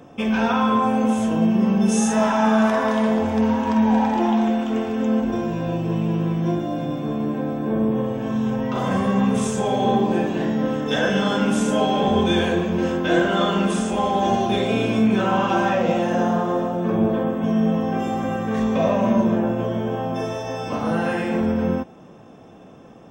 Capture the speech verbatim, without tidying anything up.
Out from inside, unfolded and unfolded and unfolding I am. Oh, my